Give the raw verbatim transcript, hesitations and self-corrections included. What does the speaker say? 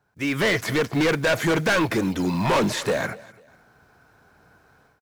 Die Welt wird mir dafür danken, du Monster!